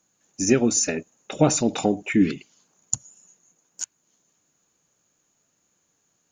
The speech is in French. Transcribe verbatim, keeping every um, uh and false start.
zéro sept, trois cent trente Thueyts